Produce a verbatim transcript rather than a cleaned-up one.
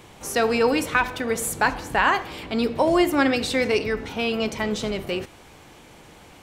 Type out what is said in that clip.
So we always have to respect that, and you always want to make sure that you're paying attention if they